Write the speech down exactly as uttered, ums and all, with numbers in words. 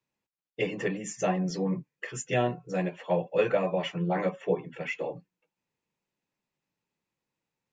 Er hinterließ seinen Sohn Christian, seine Frau Olga war schon lange vor ihm verstorben.